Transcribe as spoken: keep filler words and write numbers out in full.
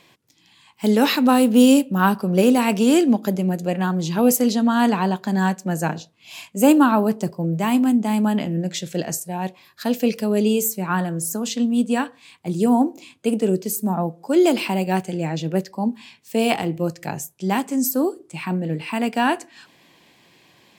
هلو حبايبي، معاكم ليلى عقيل مقدمة برنامج هوس الجمال على قناة مزاج. زي ما عودتكم دايما دايما أنه نكشف الأسرار خلف الكواليس في عالم السوشيال ميديا. اليوم تقدروا تسمعوا كل الحلقات اللي عجبتكم في البودكاست. لا تنسوا تحملوا الحلقات